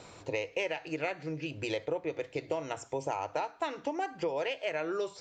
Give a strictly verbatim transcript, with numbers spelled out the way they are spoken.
era irraggiungibile proprio perché donna sposata, tanto maggiore era lo